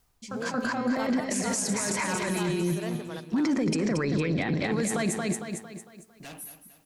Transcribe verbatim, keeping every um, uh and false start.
This was happening. When did they do the reunion? It was like, like, like, like, like.